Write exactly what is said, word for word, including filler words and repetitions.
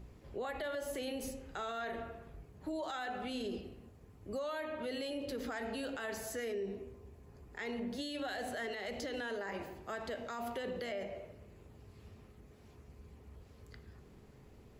what our sins are, who are we, God willing to forgive our sin and give us an eternal life after, after death.